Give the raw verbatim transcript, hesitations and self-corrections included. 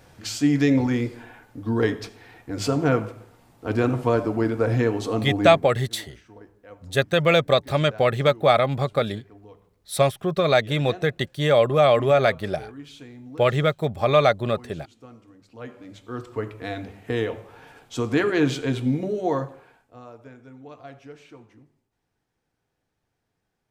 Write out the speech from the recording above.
exceedingly great. And some have identified the weight of the hail as unbelievable. Gita पढ़िछि जेतेबेले प्रथमे पढ़िबाकू आरंभ कली संस्कृत लागि मोते टिकिए अडुआ अडुआ लागिला पढ़िबाकू भल लागु नथिला So there is is more uh, than, than what I just showed you.